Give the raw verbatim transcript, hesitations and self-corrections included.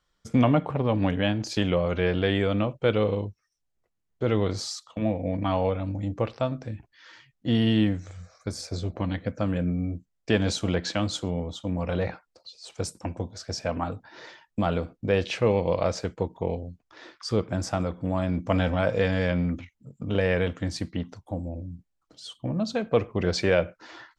No me acuerdo muy bien si lo habré leído o no, pero, pero es como una obra muy importante. Y pues, se supone que también tiene su lección, su, su moraleja. Entonces, pues tampoco es que sea mal, malo. De hecho, hace poco estuve pensando como en ponerme en leer El Principito como, pues, como no sé, por curiosidad.